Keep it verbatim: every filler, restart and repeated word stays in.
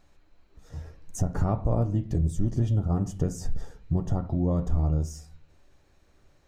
Zacapa liegt im südlichen Rand des Motagua-Tales.